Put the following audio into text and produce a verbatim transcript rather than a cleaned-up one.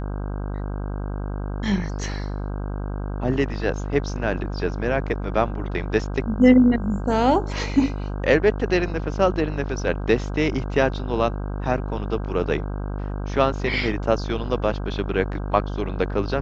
Evet. Halledeceğiz. Hepsini halledeceğiz. Merak etme, ben buradayım. Destek... Derin nefes al. Elbette derin nefes al, derin nefes ver. Desteğe ihtiyacın olan her konuda buradayım. Şu an seni meditasyonunla baş başa bırakmak zorunda kalacağım.